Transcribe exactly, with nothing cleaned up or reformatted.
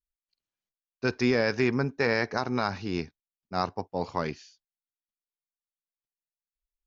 Dydi e ddim yn deg arna hi, na'r bobl chwaith.